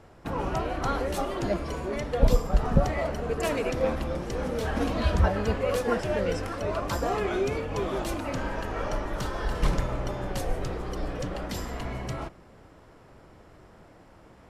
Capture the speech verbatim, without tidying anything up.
네. 몇 장이 될까요? 아, 이게 코스트. 저희가 받아요.